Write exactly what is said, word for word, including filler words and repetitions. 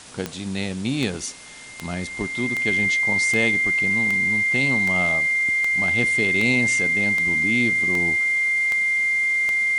época de Neemias, mas por tudo que a gente consegue, porque não, não tem uma, uma referência dentro do livro,